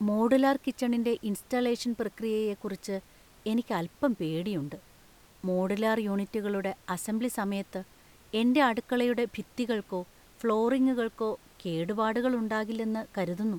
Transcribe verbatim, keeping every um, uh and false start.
Modular കിച്ചണിൻറെ installation പ്രക്രിയയെക്കുറിച്ച് എനിക്ക് അൽപ്പം പേടിയുണ്ട്. മോഡുലാർ യൂണിറ്റുകളുടെ അസംബ്ലി സമയത്ത് എൻറെ അടുക്കളയുടെ ഭിത്തികൾക്കോ ഫ്ലോറിങ്ങുകൾക്കോ കേടുപാടുകൾ ഉണ്ടാകില്ലെന്ന് കരുതുന്നു.